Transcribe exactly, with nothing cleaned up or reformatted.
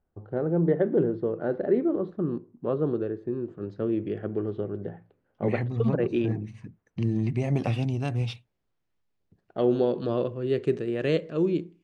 وكان كان بيحب الهزار. انا تقريبا اصلا معظم مدرسين الفرنساوي بيحبوا الهزار والضحك، او بيحب بحسهم الهزار بس رايقين. بس اللي بيعمل اغاني ده باشا. او ما, ما هي كده، يا رايق قوي